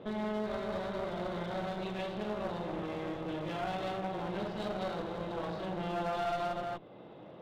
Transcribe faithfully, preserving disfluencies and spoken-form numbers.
بشرا فجعله نسبا وصهرا